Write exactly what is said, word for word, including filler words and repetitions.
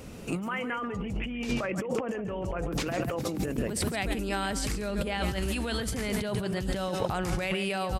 Mein Name ist G P bei Doper than Dope, also bleibt auf dem Sender. What's cracking, y'all? It's your girl Gavlin. You were listening to Doper than Dope on radio.